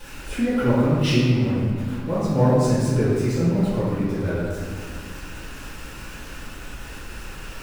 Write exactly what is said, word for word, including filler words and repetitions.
Three o'clock on Tuesday morning, one's moral sensibilities are not properly developed.